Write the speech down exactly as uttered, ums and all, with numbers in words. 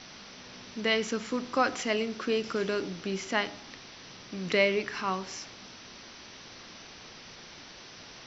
there is a food court selling Kuih Kodok beside Derrick's house